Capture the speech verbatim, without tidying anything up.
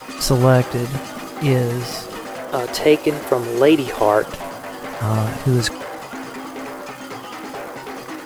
selected is uh, taken from Ladyheart, uh, who is